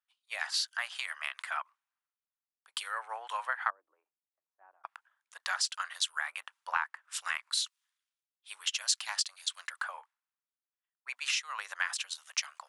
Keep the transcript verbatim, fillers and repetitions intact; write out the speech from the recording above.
Yes, I hear, Man-cub. Bagheera rolled over hurriedly and sat up, the dust on his ragged black flanks. He was just casting his winter coat. We be surely the masters of the jungle.